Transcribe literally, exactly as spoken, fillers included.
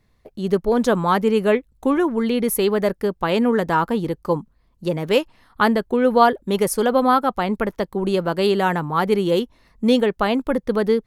இதுபோன்ற மாதிரிகள் குழு உள்ளீடு செய்வதற்கு பயனுள்ளதாக இருக்கும், எனவே அந்தக் குழுவால் மிக சுலபமாக பயன்படுத்தக்கூடிய வகையிலான மாதிரியை நீங்கள் பயன்படுத்துவது